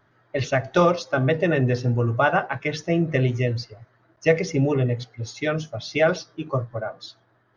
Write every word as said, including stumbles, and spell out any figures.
Els actors també tenen desenvolupada aquesta intel·ligència, ja que simulen expressions facials i corporals.